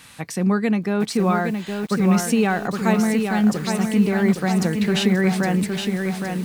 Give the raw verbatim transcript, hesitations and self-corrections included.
And we're going to go to our, we're going to see our, our primary friends, our secondary friends, our tertiary friends, tertiary friends.